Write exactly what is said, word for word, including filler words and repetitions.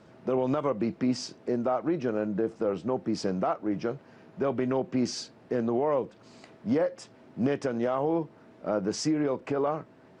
there will never be peace in that region. And if there's no peace in that region, there'll be no peace in the world. Yet Netanyahu, uh, the serial killer,